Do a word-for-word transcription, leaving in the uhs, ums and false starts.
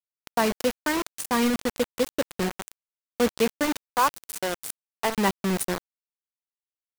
by different scientific disciplines or different processes and mechanisms.